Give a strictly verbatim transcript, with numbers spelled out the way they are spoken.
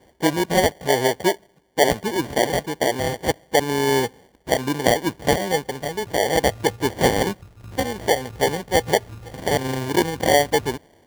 ทีนี้พระโพธิตอนที่อีกสามนาทีต่อมาจะมีแผ่นดินไหวอีกครั้งหนึ่งเป็นครั้งที่สองระดับ เจ็ดจุดสาม ซึ่งส่งผลกระทบสั่นรุนแรงไปถึง